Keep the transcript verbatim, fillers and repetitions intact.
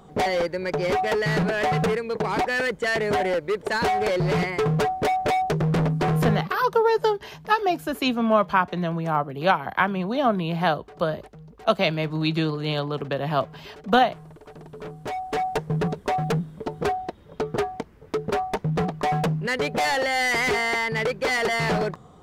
எதுவுமே கேட்கல திரும்ப பார்க்க வச்சாரு ஒரு பிப் சாங்கல. In the algorithm, that makes us even more popping than we already are. I mean, we don't need help, but okay, maybe we do need a little bit of help. But nadikala nadikala